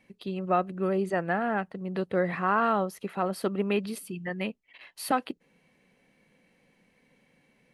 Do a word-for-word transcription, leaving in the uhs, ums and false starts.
que envolve Grey's Anatomy, doutor House, que fala sobre medicina, né? Só que